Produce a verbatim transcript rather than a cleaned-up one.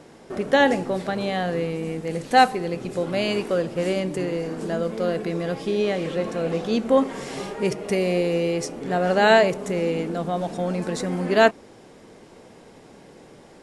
Hospital en compañía de, del staff y del equipo médico, del gerente, de la doctora de epidemiología y el resto del equipo. Este, la verdad, este, nos vamos con una impresión muy grata.